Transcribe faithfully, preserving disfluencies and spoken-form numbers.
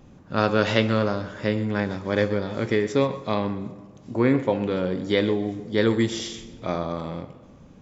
uh the hanger lah hanging line lah whatever lah okay so um going from the yellow yellowish uh